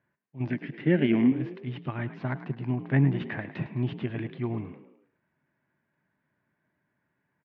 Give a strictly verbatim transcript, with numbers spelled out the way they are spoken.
Unser Kriterium ist, wie ich bereits sagte, die Notwendigkeit, nicht die Religion.